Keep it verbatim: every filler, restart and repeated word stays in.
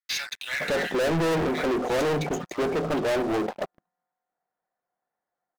Stadt Glendale in Kalifornien profitierte von seinem Wohlstand.